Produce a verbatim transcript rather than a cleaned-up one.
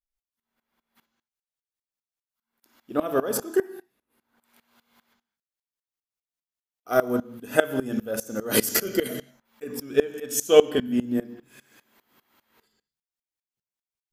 You don't have a rice cooker? I would heavily invest in a rice cooker. It's it, it's so convenient.